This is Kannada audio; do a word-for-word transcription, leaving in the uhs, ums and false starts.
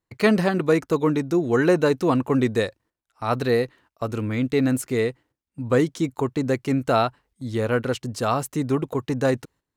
ಸೆಕೆಂಡ್ ಹ್ಯಾಂಡ್ ಬೈಕ್ ತಗೊಂಡಿದ್ದು ಒಳ್ಳೇದಾಯ್ತು ಅನ್ಕೊಂಡಿದ್ದೆ, ಆದ್ರೆ ಅದ್ರ್ ಮೇಂಟೆನನ್ಸ್ಗೆ ಬೈಕಿಗ್ ಕೊಟ್ಟಿದ್ದಕ್ಕಿಂತ ಎರಡ್ರಷ್ಟ್ ಜಾಸ್ತಿ ದುಡ್ಡ್ ಕೊಟ್ಟಿದ್ದಾಯ್ತು.